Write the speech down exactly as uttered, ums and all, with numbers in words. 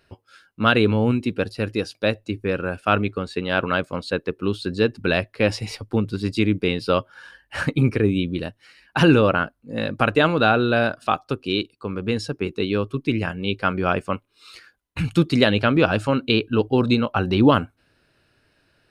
mari e monti per certi aspetti per farmi consegnare un iPhone sette Plus Jet Black, se appunto se ci ripenso incredibile. Allora, ehm, partiamo dal fatto che, come ben sapete, io tutti gli anni cambio iPhone. Tutti gli anni cambio iPhone e lo ordino al day one.